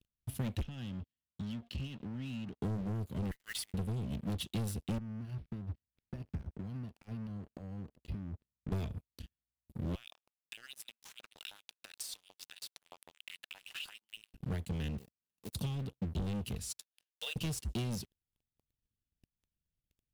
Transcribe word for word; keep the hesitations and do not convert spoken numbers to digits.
free time, you can't read or work on your personal development, which is a massive setback, one that I know all too well. Well, there is an incredible app that solves this problem, and I highly recommend it. It's called Blinkist. Blinkist is